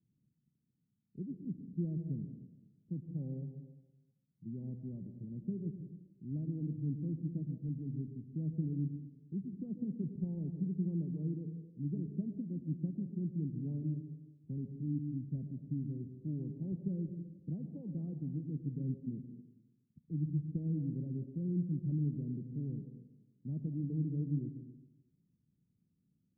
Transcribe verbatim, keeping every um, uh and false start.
It is distressing for Paul, the author of it. So when I say this letter in between First and Second Corinthians was distressing, it was, it was distressing for Paul, as he was the one that wrote it. And we get a sense of this in Second Corinthians one, twenty-three through chapter two, verse four. Paul says, "But I call God to witness against me. It was to spare you that I refrained from coming again to court. Not that we lord it over your